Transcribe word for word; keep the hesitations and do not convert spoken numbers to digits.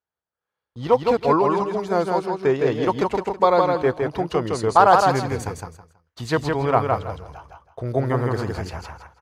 이렇게 언론이 성공신화를 써줄 때에 이렇게 쪽쪽 빨아줄 때 공통점이 있어요. 빨아지는 세상. 기재부도 돈을 안 가져갑니다. 공공영역에서 일하지 않아.